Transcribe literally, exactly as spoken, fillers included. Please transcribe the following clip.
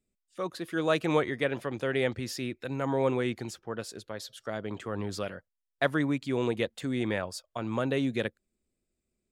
Folks, if you're liking what you're getting from thirty M P C, the number one way you can support us is by subscribing to our newsletter. Every week, you only get two emails. On Monday, you get a